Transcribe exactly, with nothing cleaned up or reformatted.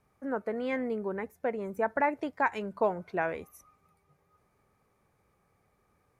no tenían ninguna experiencia práctica en cónclaves.